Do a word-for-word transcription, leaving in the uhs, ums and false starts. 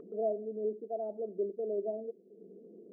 इब्राहिम भी मेरी तरह आप लोग दिल पे ले जाएंगे।